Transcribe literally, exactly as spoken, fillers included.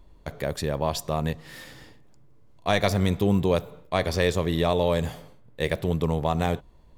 hyökkäyksiä vastaan, niin aikaisemmin tuntuu, että aika seisovin jaloin, eikä tuntunut vaan näyttää